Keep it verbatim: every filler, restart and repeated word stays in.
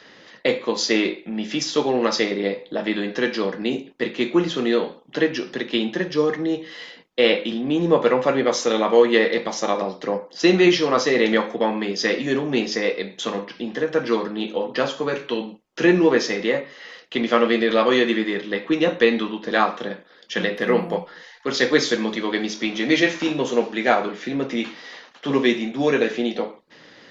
Ecco, se mi fisso con una serie, la vedo in tre giorni, perché quelli sono io, tre gio- perché in tre giorni è il minimo per non farmi passare la voglia e passare ad altro. Se invece una serie mi occupa un mese, io in un mese, eh, sono in trenta giorni, ho già scoperto tre nuove serie che mi fanno venire la voglia di vederle, quindi appendo tutte le altre, cioè le Ok. interrompo. Forse questo è il motivo che mi spinge. Invece il film sono obbligato, il film ti, tu lo vedi in due ore l'hai finito.